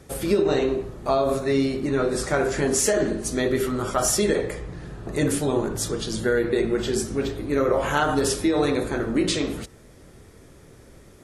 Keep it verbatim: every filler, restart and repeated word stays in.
feeling of the, you know, this kind of transcendence, maybe from the Hasidic influence, which is very big, which is, which, you know, it'll have this feeling of kind of reaching for